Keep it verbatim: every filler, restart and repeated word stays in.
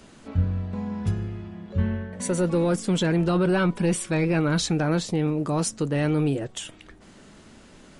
Sa zadovoljstvom želim dobar dan pre svega našem današnjem gostu Dejanu Mijaču.